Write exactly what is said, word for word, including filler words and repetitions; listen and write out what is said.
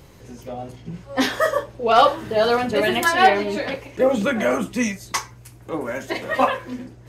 This is gone. Well, the other ones are right next to you. It was the ghosties. Oh, Ashley.